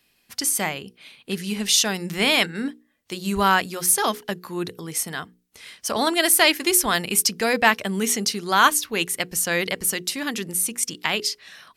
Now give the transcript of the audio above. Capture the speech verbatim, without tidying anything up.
have to say if you have shown them that you are yourself a good listener. So all I'm going to say for this one is to go back and listen to last week's episode, episode two hundred sixty-eight,